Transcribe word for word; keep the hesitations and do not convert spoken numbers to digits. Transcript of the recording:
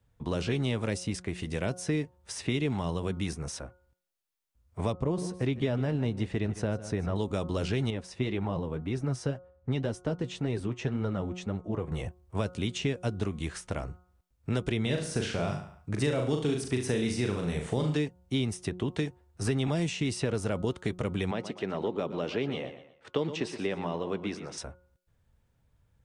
Вложения в Российской Федерации в сфере малого бизнеса. Вопрос региональной дифференциации налогообложения в сфере малого бизнеса недостаточно изучен на научном уровне, в отличие от других стран. Например, США, где работают специализированные фонды и институты, занимающиеся разработкой проблематики налогообложения, в том числе малого бизнеса.